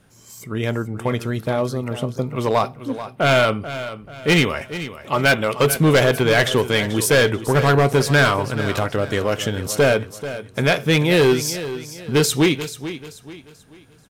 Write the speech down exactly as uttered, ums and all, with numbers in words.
three hundred twenty-three thousand or something. It was a lot. It was a lot. Um, um, anyway, anyway, on that note, let's move ahead to the actual thing. We said, we're going to talk about this now, and then we talked about the election instead. And that thing is, this week,